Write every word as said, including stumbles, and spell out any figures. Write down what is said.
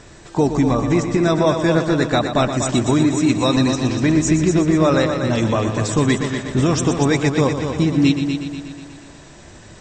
Колку има вистина во аферата дека партиски војници и владени службеници ги добивале најубавите соби, зошто повеќето идни